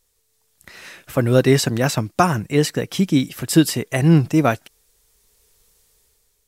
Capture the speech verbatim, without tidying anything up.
For noget af det, som jeg som barn elskede at kigge i fra tid til anden, det var